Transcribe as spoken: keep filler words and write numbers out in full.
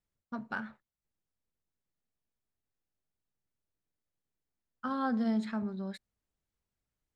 好吧。啊，对，差不多是。